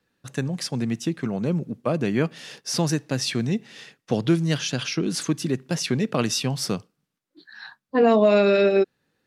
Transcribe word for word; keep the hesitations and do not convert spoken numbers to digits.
certainement qui sont des métiers que l'on aime ou pas d'ailleurs, sans être passionné. Pour devenir chercheuse, faut-il être passionné par les sciences ? Alors, euh,